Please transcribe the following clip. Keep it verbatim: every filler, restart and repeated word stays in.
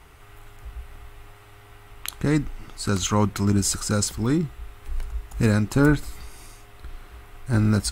Okay, it says road deleted successfully. Hit enter, and let's